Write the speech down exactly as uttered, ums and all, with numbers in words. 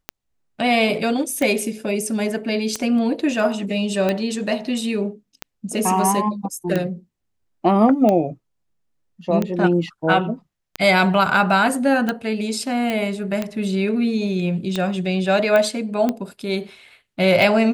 É, eu não sei se foi isso, mas a playlist tem muito Jorge Benjor e Gilberto Gil. Não sei se você Ah, gosta. amo Jorge Então, a, Benjor. é, a, bla- a base da, da playlist é Gilberto Gil e, e Jorge Benjor, e eu achei bom porque é, é um